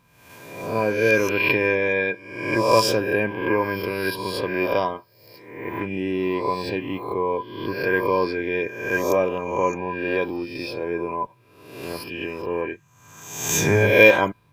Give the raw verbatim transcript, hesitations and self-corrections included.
No, è vero, perché più passa il tempo più aumentano le responsabilità, e quindi quando sei piccolo tutte le cose che riguardano un po' il mondo degli adulti se la vedono i nostri genitori. Eh,